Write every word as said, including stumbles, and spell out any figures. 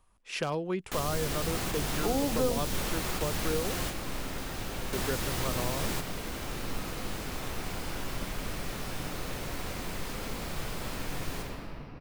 Shall we try another figure Ooh, with the lobster quadrille? The Griffin went on.